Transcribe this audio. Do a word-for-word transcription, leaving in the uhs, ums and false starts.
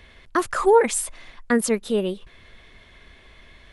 "Of course," answered Katy.